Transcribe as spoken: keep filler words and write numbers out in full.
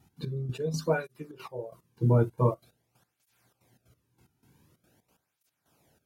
Doing just what I did before, the boy thought.